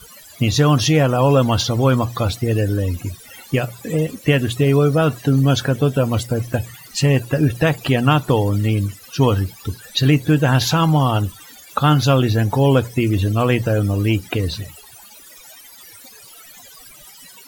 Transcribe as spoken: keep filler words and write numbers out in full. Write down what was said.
niin se on siellä olemassa voimakkaasti edelleenkin. Ja tietysti ei voi välttyä myöskään toteamasta, että se, että yhtäkkiä NATO on niin suosittu, se liittyy tähän samaan kansallisen kollektiivisen alitajunnan liikkeeseen.